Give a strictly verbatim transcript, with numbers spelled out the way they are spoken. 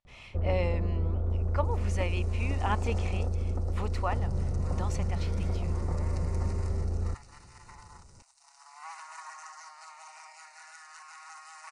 Hem, comment vous avez pu intégrer vos toiles dans cette architecture?